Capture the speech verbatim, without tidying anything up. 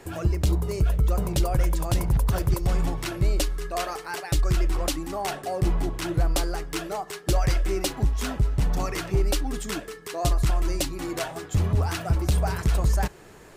हल्ले बुद्धे जति लडे झरे खैले मै हो किने तर आराम कहिले गर्दिन अरूको कुरामा लाग्दिन लडे फेरि उठ्छु झरे फेरि उड्छु तर सधैँ हिँडिरहन्छु आत्मविश्वास छ।